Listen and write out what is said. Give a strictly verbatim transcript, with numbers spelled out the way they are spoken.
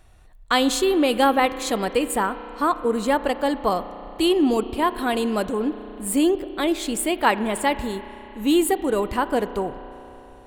ऐंशी मेगावॅट क्षमतेचा हा ऊर्जा प्रकल्प तीन मोठ्या खाणींमधून झिंक आणि शिसे काढण्यासाठी वीज पुरवठा करतो.